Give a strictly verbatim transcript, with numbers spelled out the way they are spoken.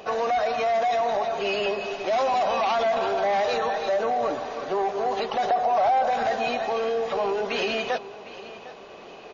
أيان يوم الدين يوم هم على النار يفتنون ذوقوا فتنتكم هذا الذي كنتم به تستكبرون